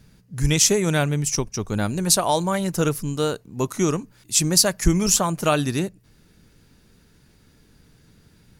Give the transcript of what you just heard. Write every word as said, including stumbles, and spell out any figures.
Güneşe yönelmemiz çok çok önemli. Mesela Almanya tarafında bakıyorum. Şimdi mesela kömür santralleri